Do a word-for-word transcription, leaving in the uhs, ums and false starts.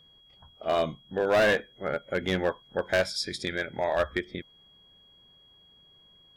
Um, we're right at, again, we're, we're past the sixteen minute mark, fifteen.